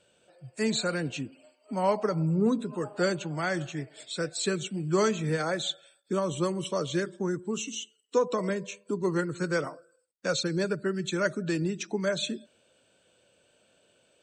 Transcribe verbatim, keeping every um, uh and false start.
em Sarandi. Uma obra muito importante, mais de setecentos milhões de reais, que nós vamos fazer com recursos totalmente do governo federal. Essa emenda permitirá que o DENIT comece